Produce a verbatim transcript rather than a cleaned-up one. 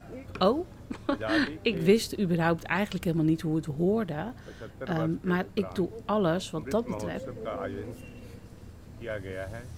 Oh, ik wist überhaupt eigenlijk helemaal niet hoe het hoorde. Um, maar ik doe alles wat dat betreft